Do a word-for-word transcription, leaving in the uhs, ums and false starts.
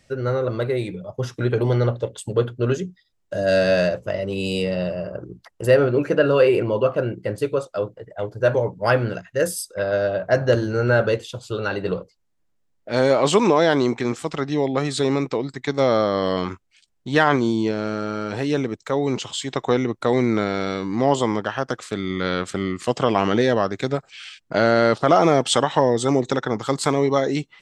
ان انا لما اجي اخش كليه علوم ان انا اختار قسم بايو تكنولوجي. آه فيعني آه زي ما بنقول كده اللي هو ايه، الموضوع كان كان سيكونس او او تتابع معين من الاحداث آه ادى ان انا بقيت الشخص اللي انا عليه دلوقتي. آه، اظن اه يعني يمكن الفتره دي والله زي ما انت قلت كده. يعني آه، هي اللي بتكون شخصيتك، وهي اللي بتكون آه، معظم نجاحاتك في ال- في الفتره العمليه بعد كده. آه، فلا انا بصراحه زي ما قلت لك انا دخلت ثانوي بقى ايه،